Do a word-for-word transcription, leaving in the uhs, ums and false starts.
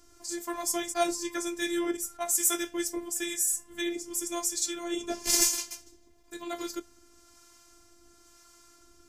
As informações, as dicas anteriores. Assista depois pra vocês verem se vocês não assistiram ainda. Segunda coisa que eu